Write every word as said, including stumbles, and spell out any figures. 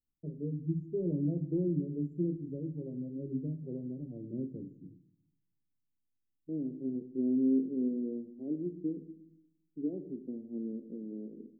Ve güçlü olanlar doymuyor ve sürekli zayıf olanların elinden olanları almaya çalışıyor. Evet, evet yani e, halbuki gerçekten hani e,